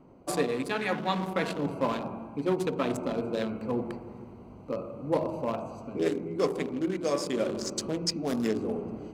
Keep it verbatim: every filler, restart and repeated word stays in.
He's only had one professional fight. He's also based over there in Cork. But what a fight. Yeah, you've got to think, Louis Garcia is twenty-one years old.